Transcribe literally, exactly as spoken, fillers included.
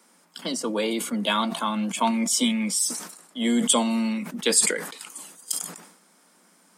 is away from downtown Chongqing's Yuzhong district.